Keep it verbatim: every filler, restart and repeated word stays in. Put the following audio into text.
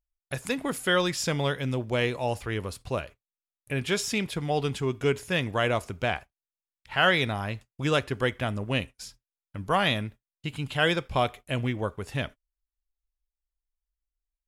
I think we're fairly similar in the way all three of us play, and it just seemed to mold into a good thing right off the bat. Harry and I, we like to break down the wings, and Brian, he can carry the puck and we work with him.